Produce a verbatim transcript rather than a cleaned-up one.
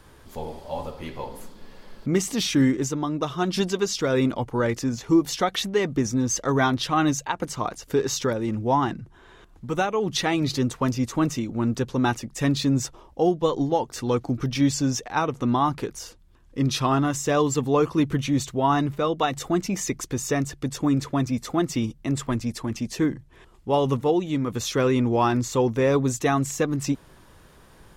for all the people. Mister Xu is among the hundreds of Australian operators who have structured their business around China's appetite for Australian wine. But that all changed in twenty twenty when diplomatic tensions all but locked local producers out of the market. In China, sales of locally produced wine fell by twenty-six percent between twenty twenty and twenty twenty-two, while the volume of Australian wine sold there was down seventy percent.